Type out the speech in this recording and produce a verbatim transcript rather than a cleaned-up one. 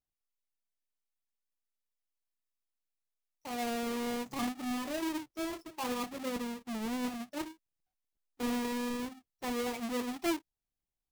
Kalau tahun kemarin itu setelah aku dari tahun itu hmm, kayak game tuh